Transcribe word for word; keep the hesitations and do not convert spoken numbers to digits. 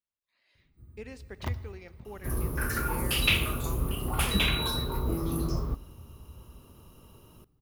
It is particularly important in this area of the comprehension.